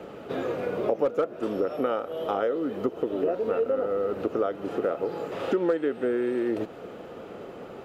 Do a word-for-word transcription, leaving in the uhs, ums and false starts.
अपरचार दुर्घटना आयो, दुःखको घटना, दुःख लाग्दो कुरा हो। त्यो मैले